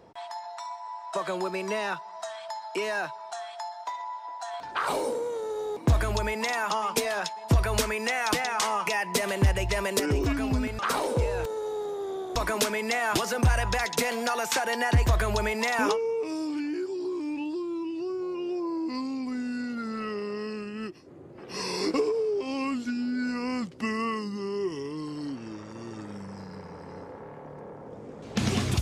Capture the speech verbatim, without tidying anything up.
Fucking with me now, yeah. Fucking with me now, uh, yeah. Fucking with me now, uh, God damn it, now they, damn it, now they fucking with me now, yeah. Fucking with me now. Wasn't about it back then, all of a sudden now they fucking with me now.